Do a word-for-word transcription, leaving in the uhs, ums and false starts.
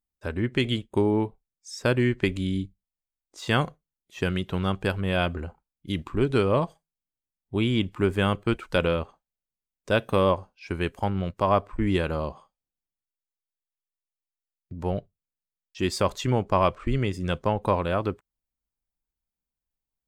Salut Peggyco. Salut Peggy. Tiens, tu as mis ton imperméable. Il pleut dehors? Oui, il pleuvait un peu tout à l'heure. D'accord, je vais prendre mon parapluie alors. Bon, j'ai sorti mon parapluie mais il n'a pas encore l'air de